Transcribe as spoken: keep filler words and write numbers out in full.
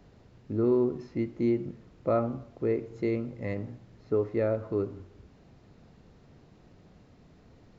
Lu Suitin Pang Guek Cheng and Sophia Hull